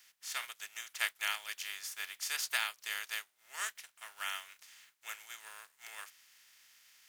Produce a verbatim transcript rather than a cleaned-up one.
some of the new technologies that exist out there that weren't around when we were more